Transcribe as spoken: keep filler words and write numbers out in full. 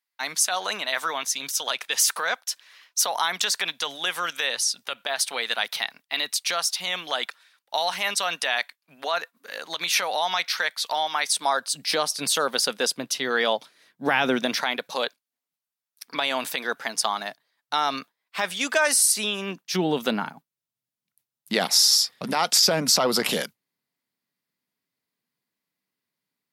I'm selling, and everyone seems to like this script, so I'm just going to deliver this the best way that I can. And it's just him, like, all hands on deck. What? Let me show all my tricks, all my smarts, just in service of this material, rather than trying to put my own fingerprints on it. Um, have you guys seen Jewel of the Nile? Yes. Not since I was a kid.